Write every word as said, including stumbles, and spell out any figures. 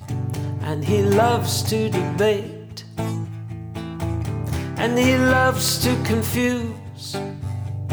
and he loves to debate, and he loves to confuse.